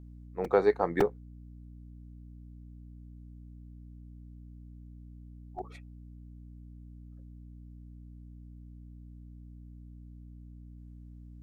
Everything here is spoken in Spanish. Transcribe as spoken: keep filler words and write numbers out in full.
Nunca se cambió. Uy,